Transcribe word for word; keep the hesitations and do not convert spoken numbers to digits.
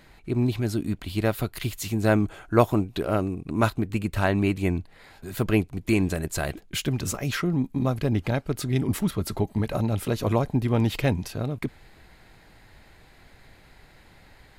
eben nicht mehr so üblich. Jeder verkriecht sich in seinem Loch und äh, macht mit digitalen Medien, verbringt mit denen seine Zeit. Stimmt, es ist eigentlich schön, mal wieder in die Kneipe zu gehen und Fußball zu gucken mit anderen, vielleicht auch Leuten, die man nicht kennt. Ja, da gibt